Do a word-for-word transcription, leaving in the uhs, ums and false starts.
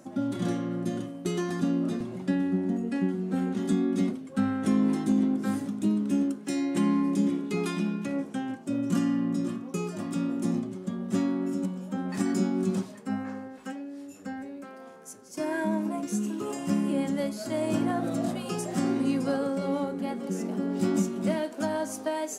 Shade of the trees, we will look at the sky, see the clouds pass